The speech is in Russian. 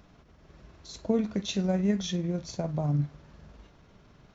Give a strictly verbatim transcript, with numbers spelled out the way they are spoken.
сколько человек живет сабан